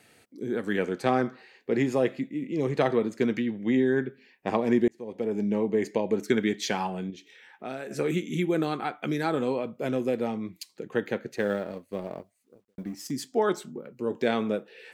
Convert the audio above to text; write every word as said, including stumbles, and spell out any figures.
every other time. But he's like, you know, he talked about it's going to be weird, how any baseball is better than no baseball, but it's going to be a challenge. Uh, so he, he went on. I, I mean, I don't know. I, I know that um, that Craig Calcaterra of uh, N B C Sports broke down that